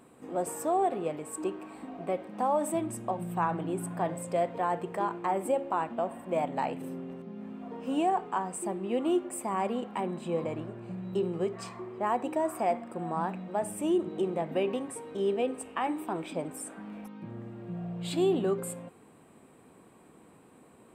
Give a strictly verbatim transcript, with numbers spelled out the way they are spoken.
was so realistic that thousands of families consider Radhika as a part of their life. Here are some unique saree and jewellery in which Radhika Sarath Kumar was seen in the weddings, events and functions. She looks